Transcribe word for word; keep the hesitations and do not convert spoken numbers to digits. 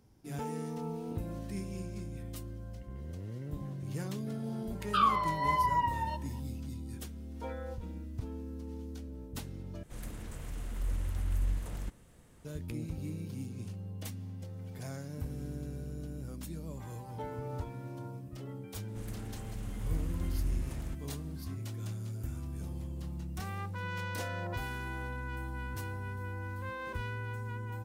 Ya en ti, y aunque no tienes a partir, aquí cambio. Oh sí, oh sí cambio.